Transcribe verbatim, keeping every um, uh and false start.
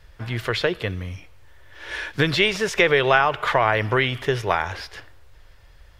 have you forsaken me?" Then Jesus gave a loud cry and breathed his last.